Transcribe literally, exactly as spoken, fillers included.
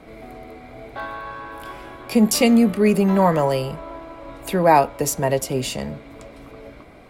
Continue breathing normally throughout this meditation.